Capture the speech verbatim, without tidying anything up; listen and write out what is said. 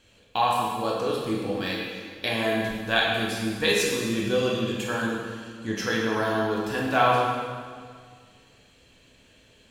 off of what those people make, and that gives you basically the ability to turn your trade around with ten thousand